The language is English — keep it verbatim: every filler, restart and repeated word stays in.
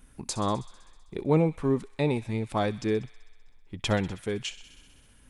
Tom, it wouldn't prove anything if I did. He turned to Fidge.